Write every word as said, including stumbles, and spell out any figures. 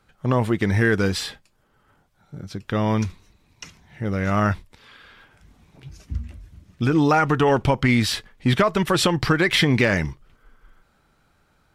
I don't know if we can hear this. Is it going? Here they are. Little Labrador puppies. He's got them for some prediction game.